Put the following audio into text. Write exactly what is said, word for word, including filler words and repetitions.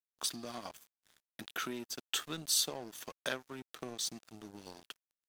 love and creates a twin soul for every person in the world.